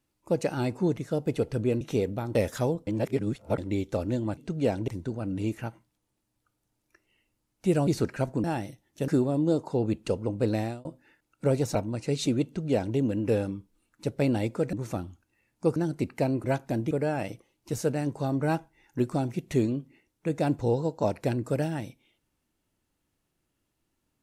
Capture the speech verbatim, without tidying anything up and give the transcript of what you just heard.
ก็จะอายคู่ที่เขาไปจดทะเบียนเขตบางแต่เขาเป็นนักเรียนรู้อย่างดีต่อเนื่องมาทุกอย่างถึงทุกวันนี้ครับที่เราที่สุดครับคุณได้จะคือว่าเมื่อโควิดจบลงไปแล้วเราจะกลับมาใช้ชีวิตทุกอย่างได้เหมือนเดิมจะไปไหนก็ได้ผู้ฟังก็นั่งติดกันรักกันที่ก็ได้จะแสดงความรักหรือความคิดถึงโดยการโผล่เข้ากอดกันก็ได้